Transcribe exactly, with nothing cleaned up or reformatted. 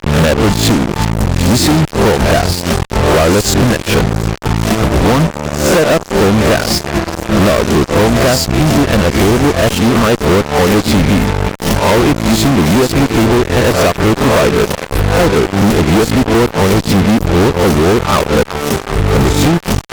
Level two, P C Chromecast, wireless connection. one. Setup Chromecast. Log your Chromecast into an available H D M I port on your T V. Power it using the U S B cable and adapter provided, either through a U S B port on your T V or a wall outlet. Number two.